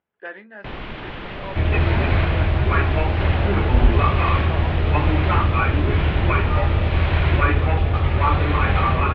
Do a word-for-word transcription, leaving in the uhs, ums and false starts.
در این نتیجه